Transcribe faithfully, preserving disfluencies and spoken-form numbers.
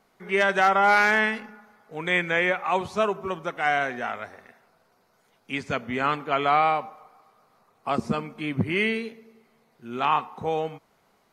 किया जा रहा है, उन्हें नए अवसर उपलब्ध कराए जा रहे हैं। इस अभियान का लाभ असम की भी लाखों